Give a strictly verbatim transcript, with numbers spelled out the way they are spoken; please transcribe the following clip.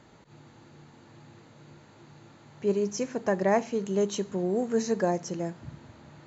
перейти фотографии для чпу выжигателя